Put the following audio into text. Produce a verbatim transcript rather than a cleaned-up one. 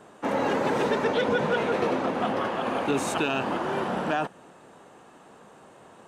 Just uh,